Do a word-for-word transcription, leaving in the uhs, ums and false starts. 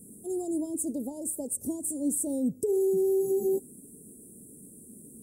Anyone who wants a device that's constantly saying, "Doo!"